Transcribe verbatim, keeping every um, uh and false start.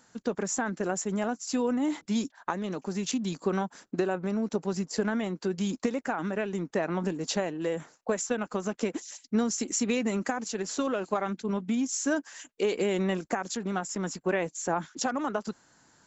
molto pressante la segnalazione di, almeno così ci dicono, dell'avvenuto posizionamento di telecamere all'interno delle celle. Questa è una cosa che non si, si vede in carcere solo al quarantuno bis e, e nel carcere di massima sicurezza. Ci hanno mandato